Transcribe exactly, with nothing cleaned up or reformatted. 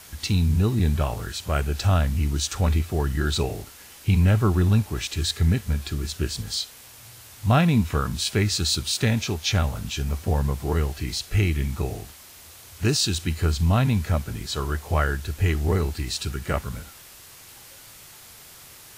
fifteen million dollars by the time he was twenty-four years old. He never relinquished his commitment to his business. Mining firms face a substantial challenge in the form of royalties paid in gold. This is because mining companies are required to pay royalties to the government.